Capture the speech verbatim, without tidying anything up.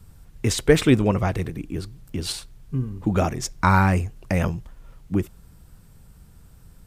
especially the one of identity, is is mm. who God is. I am with you.